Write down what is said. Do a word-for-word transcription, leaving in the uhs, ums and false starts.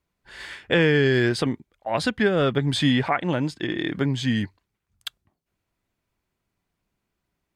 øh, som også bliver, hvad kan man sige, har en eller anden, øh, hvad kan man sige,